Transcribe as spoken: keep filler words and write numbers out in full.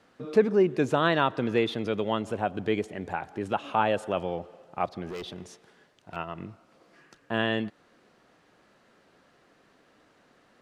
Typically, design optimizations are the ones that have the biggest impact. These are the highest level optimizations. Um, and